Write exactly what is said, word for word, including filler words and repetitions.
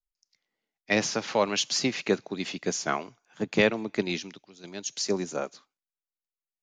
Essa forma específica de codificação requer um mecanismo de cruzamento especializado.